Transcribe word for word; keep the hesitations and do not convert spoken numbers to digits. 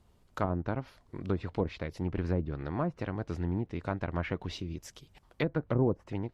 Канторов, до сих пор считается непревзойденным мастером, это знаменитый кантор Моше Кусевицкий. Это родственник